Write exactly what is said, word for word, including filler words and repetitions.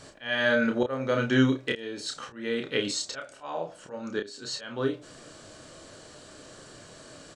And what I'm gonna do is create a step file from this assembly.